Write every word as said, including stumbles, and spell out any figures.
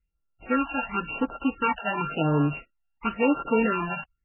Sunset had sixty-four chromosomes. A whole clone